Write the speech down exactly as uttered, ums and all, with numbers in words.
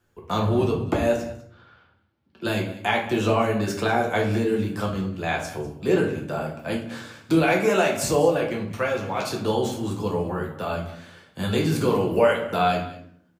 on who the best like actors are in this class, I literally come in last for literally, dog. I, dude, I get like so like impressed watching those fools go to work, dog, and they just go to work, dog.